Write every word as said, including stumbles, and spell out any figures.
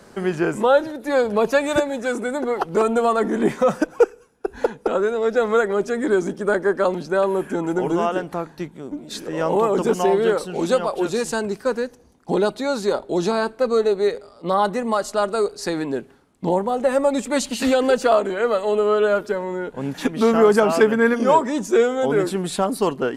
Maç bitiyor. Maça giremeyeceğiz dedim. Döndü bana gülüyor. Ya dedim hocam bırak maça giriyoruz. iki dakika kalmış ne anlatıyorsun dedim. Orada halen taktik işte yan topta bunu alacaksın. Hoca, hocaya sen dikkat et. Gol atıyoruz ya. Hoca hayatta böyle bir nadir maçlarda sevinir. Normalde hemen üç beş kişi yanına çağırıyor. Hemen onu böyle yapacağım bunu. Onun için bir Dur şans hocam abi. Sevinelim mi? Yok hiç sevinmedim. Onun için bir şans orada.